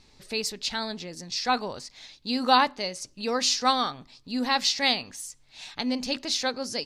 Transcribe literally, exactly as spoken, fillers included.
Faced with challenges and struggles. You got this. You're strong. You have strengths. And then take the struggles that